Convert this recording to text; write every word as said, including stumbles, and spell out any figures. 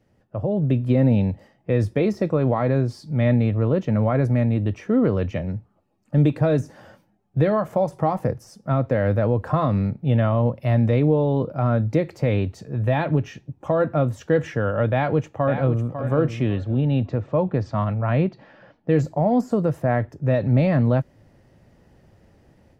The whole beginning is basically, why does man need religion, and why does man need the true religion? And because there are false prophets out there that will come, you know, and they will uh, dictate that which part of Scripture or that which part that of which part virtues of we need to focus on, right? There's also the fact that man left